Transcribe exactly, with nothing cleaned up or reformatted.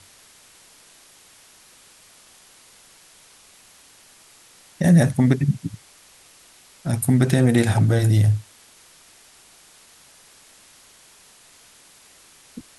يعني هتكون بت... هتكون بتعمل ايه الحباية دي يعني؟